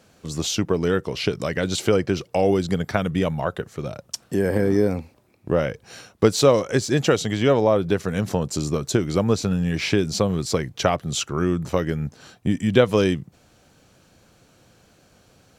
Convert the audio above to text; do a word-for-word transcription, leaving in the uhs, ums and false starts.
was the super lyrical shit. Like, I just feel like there's always going to kind of be a market for that. Yeah, hell yeah. Right. But so it's interesting because you have a lot of different influences, though, too, because I'm listening to your shit and some of it's like chopped and screwed. Fucking, you, you definitely.